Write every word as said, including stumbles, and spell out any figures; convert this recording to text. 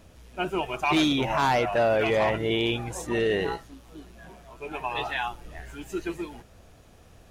但是我们差厉害的原因是，哦、真的吗？谢谢啊，十次就是五。